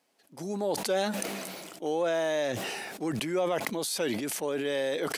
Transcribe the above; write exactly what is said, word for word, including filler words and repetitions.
god måte, og eh, hvor du har vært med å sørge for økonomisk